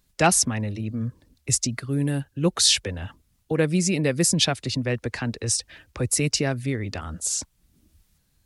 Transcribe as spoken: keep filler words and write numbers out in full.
Das, meine Lieben, ist die grüne Luchsspinne oder wie sie in der wissenschaftlichen Welt bekannt ist, Poinsettia viridans.